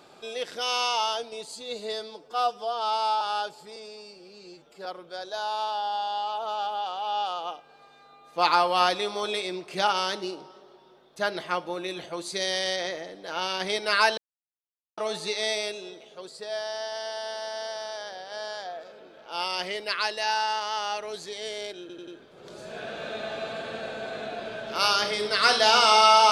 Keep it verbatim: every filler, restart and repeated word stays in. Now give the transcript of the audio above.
لخامسهم قضى في كربلاء فعوالم الإمكان تنحب للحسين آه على رزء الحسين آه على رزء الحسين آه على